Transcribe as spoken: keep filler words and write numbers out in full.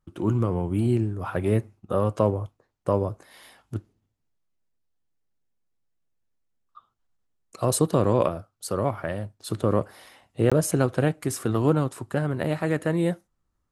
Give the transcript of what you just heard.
بتقول مواويل وحاجات، اه طبعا. طبعا. بت... اه صوتها رائع بصراحة، يعني صوتها رائع. هي بس لو تركز في الغنى وتفكها من اي حاجة تانية